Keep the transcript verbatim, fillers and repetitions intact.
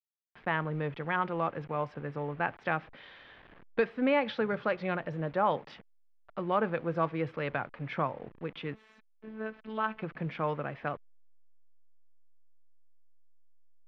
family moved around a lot as well, so there's all of that stuff. But for me, actually reflecting on it as an adult, a lot of it was obviously about control, which is the lack of control that I felt